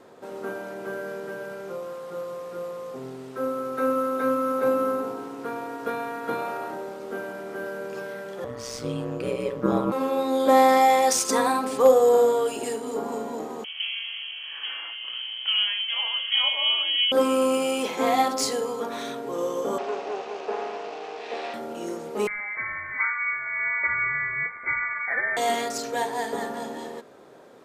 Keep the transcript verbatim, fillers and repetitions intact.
Sing it one last time for you. We have to. Whoa. You've been. That's right.